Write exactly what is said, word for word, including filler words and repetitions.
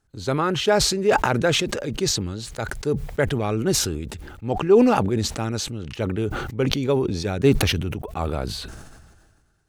زمان شاہ سٕنٛدِ ارداہ شیتھ أکِس منٛز تختہٕ پٮ۪ٹھٕ والنہٕ سۭتۍ مۄکلیوو نہٕ افغانستانس منٛز جگڑٕ بلکہ یہِ گوٚو زیادٕے تشددُک آغاز۔